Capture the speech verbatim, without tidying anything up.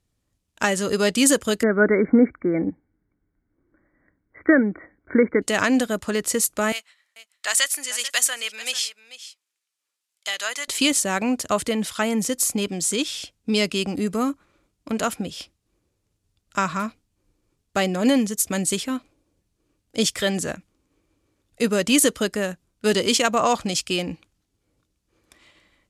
Also über diese Brücke würde ich nicht gehen. Stimmt, pflichtet der andere Polizist bei. Da setzen Sie sich besser neben mich. Er deutet vielsagend auf den freien Sitz neben sich, mir gegenüber und auf mich. Aha, bei Nonnen sitzt man sicher? Ich grinse. Über diese Brücke würde ich aber auch nicht gehen.